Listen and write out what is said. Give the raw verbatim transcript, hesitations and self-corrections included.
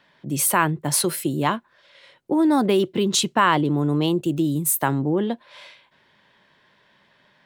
di Santa Sofia, uno dei principali monumenti di Istanbul,